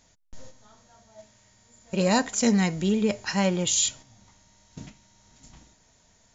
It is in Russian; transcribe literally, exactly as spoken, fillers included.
реакция на билли айлиш